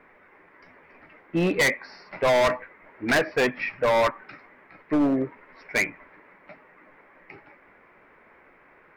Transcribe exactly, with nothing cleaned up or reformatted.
ex dot message dot to string.